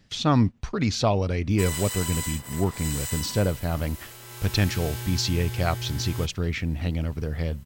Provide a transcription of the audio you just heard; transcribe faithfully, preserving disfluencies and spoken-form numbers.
some pretty solid idea of what they're going to be working with instead of having potential B C A caps and sequestration hanging over their head